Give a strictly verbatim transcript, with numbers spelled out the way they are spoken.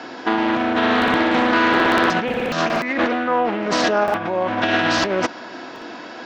Sleeping on the sidewalk.